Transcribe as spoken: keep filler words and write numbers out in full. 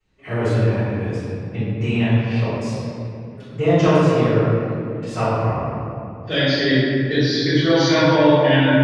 Arizona I believe it is, and Dan Schultz. Dan Schultz is here to solve the problem. Thanks, Steve. It's it's real simple, and